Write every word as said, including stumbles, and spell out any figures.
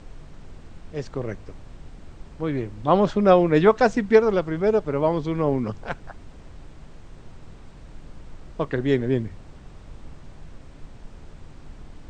Es correcto. Muy bien, vamos uno a uno. Yo casi pierdo la primera, pero vamos uno a uno. Ok, viene, viene.